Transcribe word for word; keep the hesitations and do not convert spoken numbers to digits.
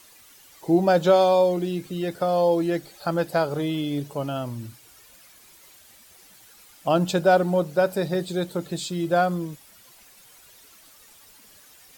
کو مجالی که یکایک همه تقریر کنم؟ آنچه در مدت هجر تو کشیدم